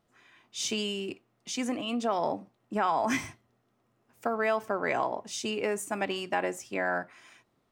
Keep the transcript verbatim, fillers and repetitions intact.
She she's an angel, y'all. For real, for real. She is somebody that is here